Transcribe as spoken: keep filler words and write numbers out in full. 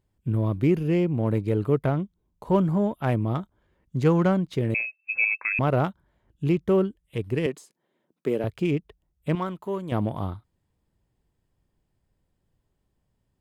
ᱱᱚᱣᱟ ᱵᱤᱨ ᱨᱮ ᱢᱚᱲᱮᱜᱮᱞ ᱜᱚᱴᱟᱝ ᱠᱷᱚᱱ ᱦᱚᱸ ᱟᱭᱢᱟ ᱡᱟᱹᱣᱩᱲᱟᱱ ᱪᱮᱬᱮ, ᱢᱟᱨᱟᱜ, ᱞᱤᱴᱚᱞ ᱮᱜᱽᱨᱮᱴᱥ, ᱯᱮᱨᱟᱠᱤᱴ ᱮᱢᱟᱱ ᱠᱚ ᱧᱟᱢᱚᱜᱼᱟ ᱾